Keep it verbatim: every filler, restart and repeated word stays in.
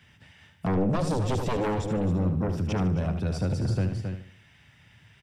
Um, this is just the announcement of the birth of John the Baptist. That's, that's,